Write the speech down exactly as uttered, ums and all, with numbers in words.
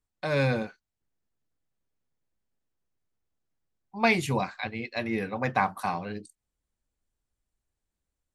เออไม่ชัวร์อันนี้อันนี้เดี๋ยวต้องไปตามข่าวเลย